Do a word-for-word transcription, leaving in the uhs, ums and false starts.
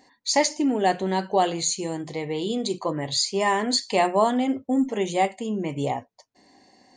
S'ha estimulat una coalició entre veïns i comerciants que abonen un projecte immediat.